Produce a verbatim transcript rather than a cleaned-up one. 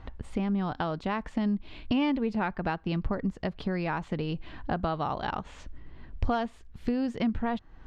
Samuel L. Jackson, and we talk about the importance of curiosity above all else. Plus, Fu's impression